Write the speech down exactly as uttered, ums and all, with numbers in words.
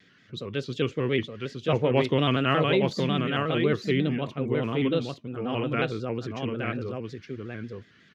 So this is just where we, so this is just what's going on in our lives, what's going on in our lives, we're feeling, what's been going on with us, what's been going on, all of that is obviously through the lens of, obviously through the lens of